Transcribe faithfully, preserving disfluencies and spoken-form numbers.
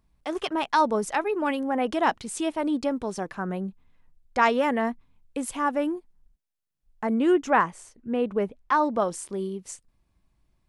I look at my elbows every morning when I get up to see if any dimples are coming. Diana is having a new dress made with elbow sleeves.